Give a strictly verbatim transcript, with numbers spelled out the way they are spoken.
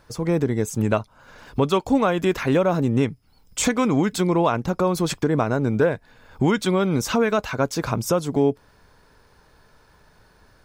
소개해드리겠습니다. 먼저 콩 아이디 달려라 하니님. 최근 우울증으로 안타까운 소식들이 많았는데 우울증은 사회가 다 같이 감싸주고